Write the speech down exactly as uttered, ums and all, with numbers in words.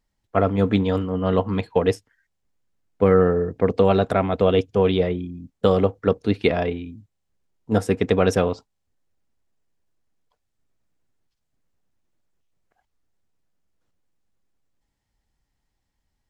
para mi opinión, uno de los mejores por, por toda la trama, toda la historia y todos los plot twists que hay. No sé qué te parece a vos.